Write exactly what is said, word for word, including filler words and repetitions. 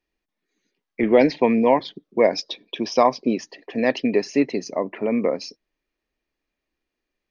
It runs from northwest to southeast, connecting the cities of Columbus.